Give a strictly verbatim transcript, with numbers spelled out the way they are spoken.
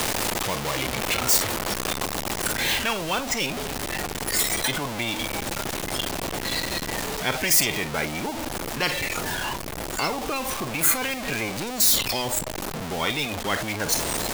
for boiling and transferring. Now one thing it would be appreciated by you, that out of different regimes of boiling what we have